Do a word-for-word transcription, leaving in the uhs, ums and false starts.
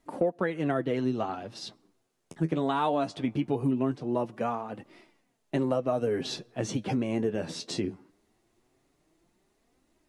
incorporate in our daily lives that can allow us to be people who learn to love God and love others as he commanded us to.